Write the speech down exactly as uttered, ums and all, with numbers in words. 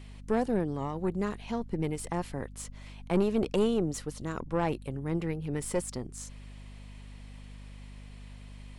brother-in-law would not help him in his efforts, and even Ames was not bright in rendering him assistance.